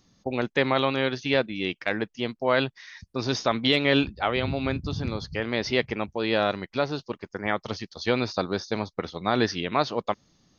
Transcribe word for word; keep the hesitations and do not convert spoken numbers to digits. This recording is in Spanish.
con el tema de la universidad y dedicarle tiempo a él. Entonces también él, había momentos en los que él me decía que no podía darme clases porque tenía otras situaciones, tal vez temas personales y demás, o también